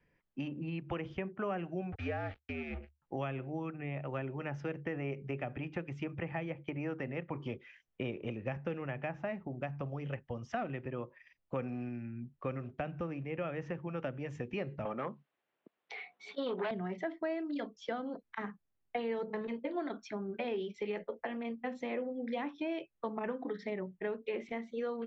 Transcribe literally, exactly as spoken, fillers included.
Y, y, por ejemplo, algún viaje o, algún, eh, o alguna suerte de, de capricho que siempre hayas querido tener, porque eh, el gasto en una casa es un gasto muy responsable, pero con, con un tanto dinero a veces uno también se tienta, ¿o no? Sí, bueno, esa fue mi opción A, pero también tengo una opción B y sería totalmente hacer un viaje, tomar un crucero. Creo que ese ha sido